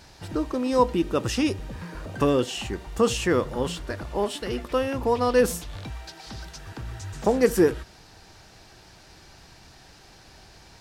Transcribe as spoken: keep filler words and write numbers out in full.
一組をピックアップしプッシュプッシュ押して押していくというコーナーです。今月